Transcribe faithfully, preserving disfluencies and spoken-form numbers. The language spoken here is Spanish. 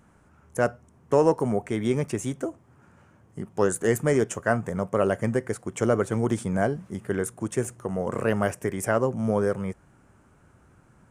O sea, todo como que bien hechecito. Y pues es medio chocante, ¿no? Para la gente que escuchó la versión original y que lo escuches como remasterizado, modernizado.